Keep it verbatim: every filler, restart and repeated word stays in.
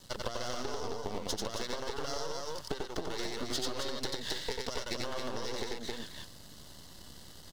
preparando como su materia de grado, pero pura y exclusivamente para que no nos dejen